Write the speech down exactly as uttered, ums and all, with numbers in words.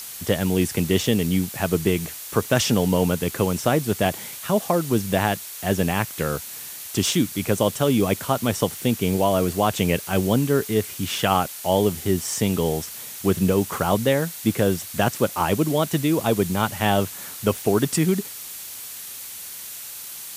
to Emily's condition, and you have a big professional moment that coincides with that. How hard was that as an actor to shoot? Because I'll tell you, I caught myself thinking while I was watching it, I wonder if he shot all of his singles with no crowd there, because that's what I would want to do. I would not have the fortitude.